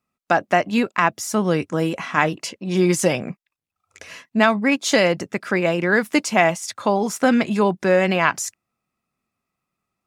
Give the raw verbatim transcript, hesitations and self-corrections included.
but that you absolutely hate using. Now, Richard, the creator of the test, calls them your burnout skills.